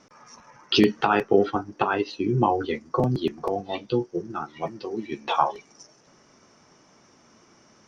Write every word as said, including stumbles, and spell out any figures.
絕大部份大鼠戊型肝炎個案都好難搵到源頭